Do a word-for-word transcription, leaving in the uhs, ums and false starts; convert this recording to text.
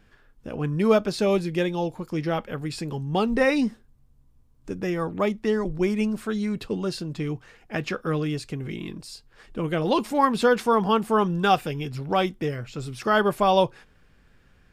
that when new episodes of Getting Old Quickly drop every single Monday, that they are right there waiting for you to listen to at your earliest convenience. Don't got to look for them, search for them, hunt for them, nothing. It's right there. So subscribe or follow.